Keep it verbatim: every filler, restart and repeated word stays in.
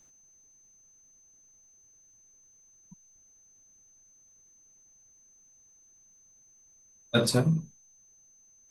আচ্ছা।